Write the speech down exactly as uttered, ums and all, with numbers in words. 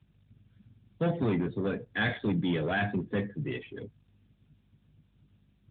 Hopefully this will actually be a lasting fix of the issue.